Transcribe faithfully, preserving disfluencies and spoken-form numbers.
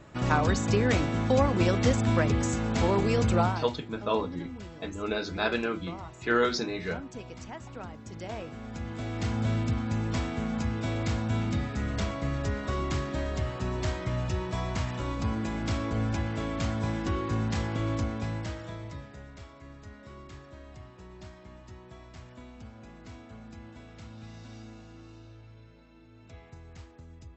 power steering, four-wheel disc brakes, four-wheel drive. Celtic mythology and known as Mabinogi, heroes in Asia. Come take a test drive today.